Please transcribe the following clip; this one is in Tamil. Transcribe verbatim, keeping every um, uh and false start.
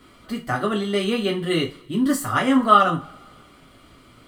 தகவல் இல்லையே என்று இன்று சாயங்காலம்